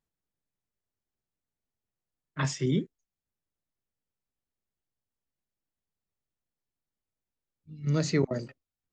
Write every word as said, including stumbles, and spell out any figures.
¿Así? No es igual.